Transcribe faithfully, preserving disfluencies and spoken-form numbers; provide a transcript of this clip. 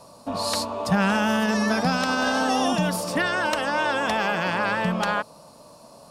It's time I got